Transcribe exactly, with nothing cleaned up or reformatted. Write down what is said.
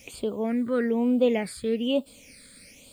Segon volum de la sèrie